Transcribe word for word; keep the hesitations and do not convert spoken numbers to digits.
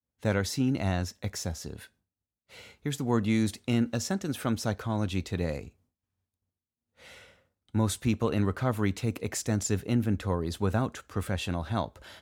that are seen as excessive. Here's the word used in a sentence from Psychology Today. Most people in recovery take extensive inventories without professional help.